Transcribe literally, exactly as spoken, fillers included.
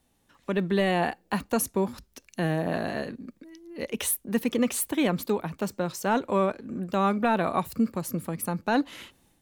Og det ble etterspurt, eh, det fikk en ekstremt stor etterspørsel, og Dagbladet og Aftenposten for eksempel,